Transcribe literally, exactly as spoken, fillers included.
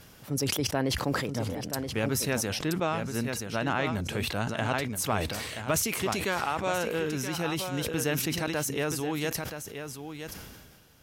offensichtlich da nicht konkreter werden. Wer bisher sehr still war, sind seine eigenen Töchter. Er hat zwei. Was die Kritiker aber äh, sicherlich nicht besänftigt hat, dass er so jetzt